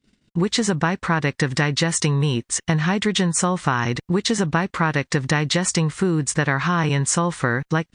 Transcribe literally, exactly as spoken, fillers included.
which is a byproduct of digesting meats, and hydrogen sulfide, which is a byproduct of digesting foods that are high in sulfur, like